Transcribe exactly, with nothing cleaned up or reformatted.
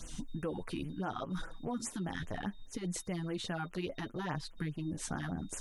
Dorky, love, what's the matter?" said Stanley sharply, at last breaking the silence.